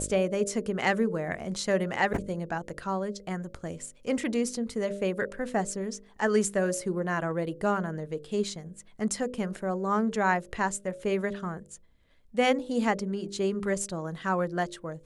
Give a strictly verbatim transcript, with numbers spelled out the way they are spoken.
next day, they took him everywhere and showed him everything about the college and the place, introduced him to their favorite professors, at least those who were not already gone on their vacations, and took him for a long drive past their favorite haunts. Then he had to meet Jane Bristol and Howard Letchworth,